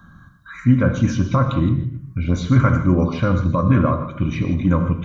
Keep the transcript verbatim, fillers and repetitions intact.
Chwila ciszy takiej, że słychać było chrzęst badyla, który się uginał pod